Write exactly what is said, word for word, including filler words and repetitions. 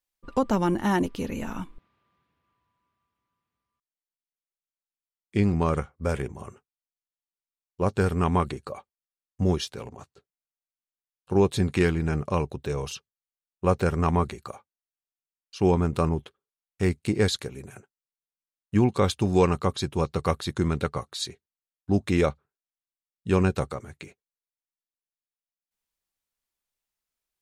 Otavan äänikirjaa. Ingmar Bergman. Laterna Magica. Muistelmat. Ruotsinkielinen alkuteos. Laterna Magica. Suomentanut Heikki Eskelinen. Julkaistu vuonna kaksituhattakaksikymmentäkaksi. Lukija Jone Takamäki.